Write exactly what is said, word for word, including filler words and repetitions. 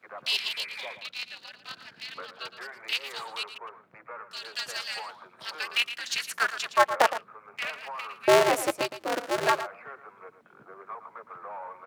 It got moved ten seconds. But uh, during the year, it would, of course, be better from his standpoint than soon. But uh, from the standpoint of I assured them that there was no commitment at all.